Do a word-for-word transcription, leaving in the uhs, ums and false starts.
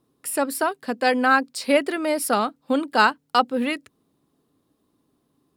सबसँ खतरनाक क्षेत्रमे सँ हुनका अपहृत